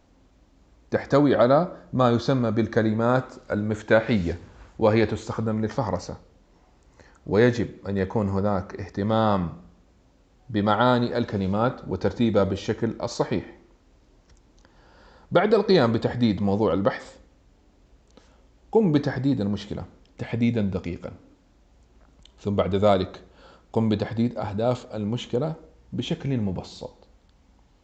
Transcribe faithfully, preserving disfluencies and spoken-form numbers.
تحتوي على ما يسمى بالكلمات المفتاحية، وهي تستخدم للفهرسة، ويجب أن يكون هناك اهتمام بمعاني الكلمات وترتيبها بالشكل الصحيح. بعد القيام بتحديد موضوع البحث، قم بتحديد المشكلة تحديدا دقيقا، ثم بعد ذلك قم بتحديد أهداف المشكلة بشكل مبسط.